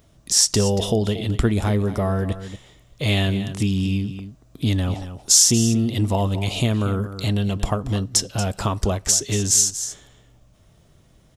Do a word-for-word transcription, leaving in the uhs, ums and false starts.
still hold it in pretty high regard. And the, you know, scene involving a hammer in an apartment uh, complex is